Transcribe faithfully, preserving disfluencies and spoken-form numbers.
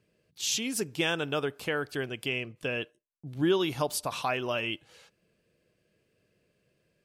she's, again, another character in the game that really helps to highlight